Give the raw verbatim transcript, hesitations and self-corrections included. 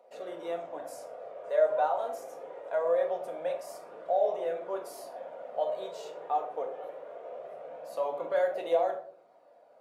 Actually, the inputs, they're balanced, and we're able to mix all the inputs on each output. So compared to the art